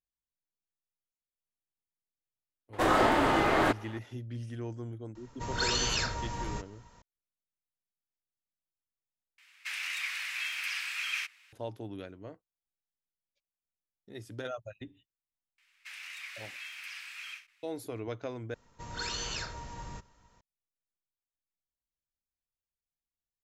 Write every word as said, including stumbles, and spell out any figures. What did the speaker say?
Bilgili, bilgili olduğum bir konuda bir fotoğrafı geçiyorum abi. altı oldu galiba. Neyse beraberlik. Son soru bakalım.